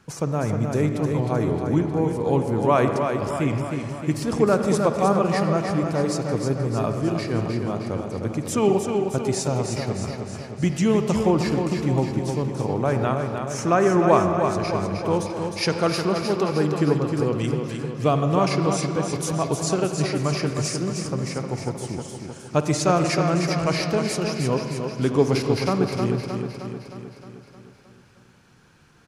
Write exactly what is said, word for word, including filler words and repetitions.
אופניים מדייטון, אוהיו, ווילבור ואולבי רייט, אחים, הצליחו להטיס בפעם הראשונה כלי טיס הכבד מן האוויר שימריא מהקרקע. בקיצור, הטיסה הראשונה. בדיונות החול של קיטי הוק בצפון קרוליינה, פלייר וואן, זה של המטוס, שקל שלוש מאות וארבעים קילומטר ימים, והמנוע שלו סיפק עוצמה עוצרת נשימה של עשרים וחמישה כוחות סוס. הטיסה הראשונה נמשכה שתים עשרה שניות לגובה שלושה מטרים.